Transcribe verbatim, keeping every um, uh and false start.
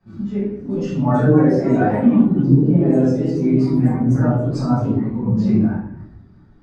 कुछ मॉडल ऐसे आए हैं जिनकी वजह से स्टेट्स में कुछ साथ में चाहिए